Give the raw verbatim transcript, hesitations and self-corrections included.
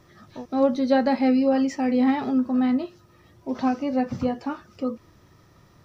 और जो ज़्यादा हैवी वाली साड़ियाँ हैं उनको मैंने उठा के रख दिया था क्योंकि